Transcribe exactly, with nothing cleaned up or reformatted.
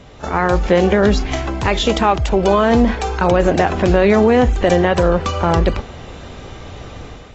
Our vendors actually talked to one I wasn't that familiar with that another uh, department